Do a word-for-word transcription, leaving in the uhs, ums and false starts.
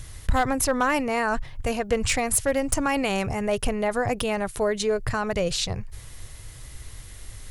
Apartments are mine now. They have been transferred into my name, and they can never again afford you accommodation.